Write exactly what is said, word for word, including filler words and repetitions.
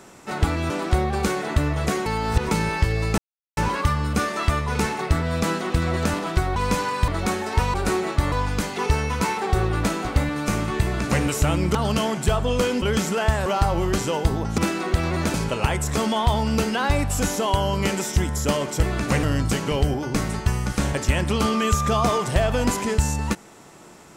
When the sun down on Dubliners last hours old, the lights come on, the night's a song, and the streets all turn to gold. A gentle mist called heaven's kiss